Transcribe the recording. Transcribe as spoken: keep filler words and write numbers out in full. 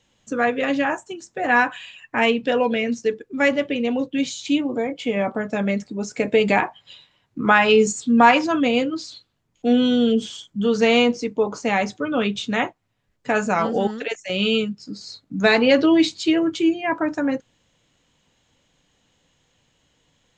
você vai viajar, você tem que esperar aí pelo menos, vai depender muito do estilo, né, de apartamento que você quer pegar, mas mais ou menos uns duzentos e poucos reais por noite, né, casal, uhum. ou trezentos, varia do estilo de apartamento.